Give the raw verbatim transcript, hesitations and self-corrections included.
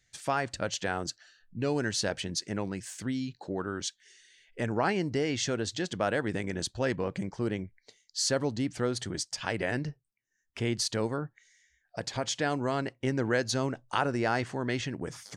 five touchdowns, no interceptions in only three quarters. And Ryan Day showed us just about everything in his playbook, including several deep throws to his tight end, Cade Stover, a touchdown run in the red zone out of the I formation with